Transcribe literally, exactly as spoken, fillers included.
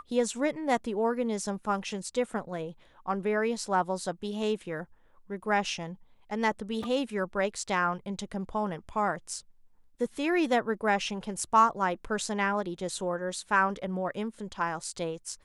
He has written that the organism functions differently on various levels of behavior, regression, and that the behavior breaks down into component parts. The theory that regression can spotlight personality disorders found in more infantile states